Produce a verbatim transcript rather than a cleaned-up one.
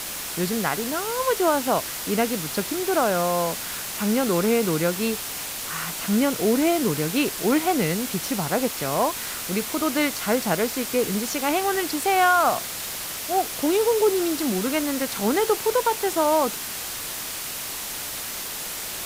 요즘 날이 너무 좋아서 일하기 무척 힘들어요. 작년 올해의 노력이 아, 작년 올해의 노력이 올해는 빛을 발하겠죠. 우리 포도들 잘 자랄 수 있게 은지씨가 행운을 주세요. 어, 공일공구님인지 모르겠는데 전에도 포도밭에서